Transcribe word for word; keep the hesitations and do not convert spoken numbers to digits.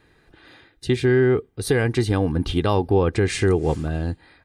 其实虽然之前我们提到过，这是我们